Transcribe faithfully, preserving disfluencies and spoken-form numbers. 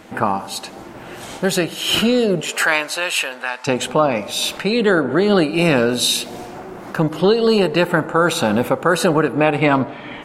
Pentecost. There's a huge transition that takes place. Peter really is completely a different person. If a person would have met him